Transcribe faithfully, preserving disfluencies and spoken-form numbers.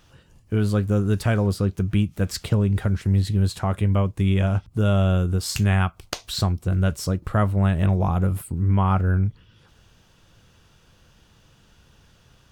It was like the the title was like the beat that's killing country music. It was talking about the uh, the the snap something that's like prevalent in a lot of modern